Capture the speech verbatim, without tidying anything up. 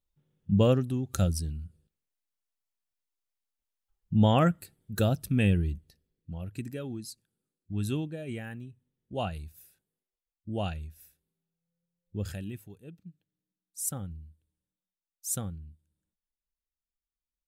برضو cousin. Mark got married. مارك اتجوز. وزوجة يعني wife. wife. وخلفوا ابن son. son.